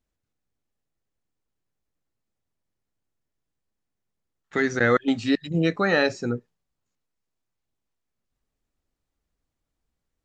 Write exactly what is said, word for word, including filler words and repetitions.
Pois é, hoje em dia ele reconhece, né?